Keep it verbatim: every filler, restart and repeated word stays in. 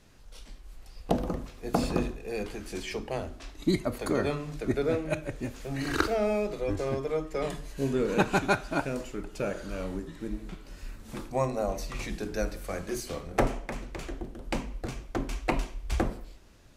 It's it, it's, it's Chopin. Yeah, of course. Yeah. We'll do it. Counter-attack now. We, we, with one else, you should identify this one.